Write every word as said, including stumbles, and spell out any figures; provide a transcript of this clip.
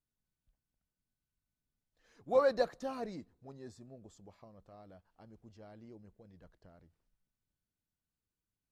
Wewe daktari, Mwenyezi Mungu Subhanahu wa Ta'ala amekujalia umekuwa ni daktari.